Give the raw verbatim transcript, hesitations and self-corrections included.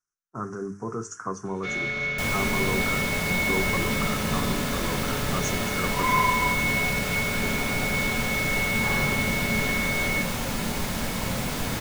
And in Buddhist cosmology, Kamaloka, Rupaloka, and Rupaloka as interpreted.